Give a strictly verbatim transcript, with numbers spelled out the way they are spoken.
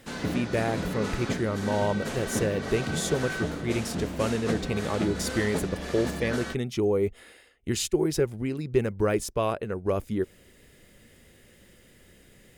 feedback from Patreon Mom that said, "Thank you so much for creating such a fun and entertaining audio experience that the whole family can enjoy. Your stories have really been a bright spot in a rough year."